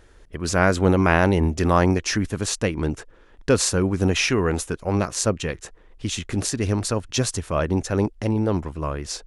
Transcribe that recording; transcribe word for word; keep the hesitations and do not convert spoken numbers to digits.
It was as when a man, in denying the truth of a statement, does so with an assurance that on that subject he should consider himself justified in telling any number of lies.